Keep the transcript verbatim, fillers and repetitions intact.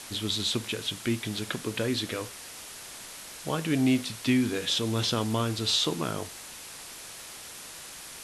This was the subject of Beacons a couple of days ago. Why do we need to do this unless our minds are somehow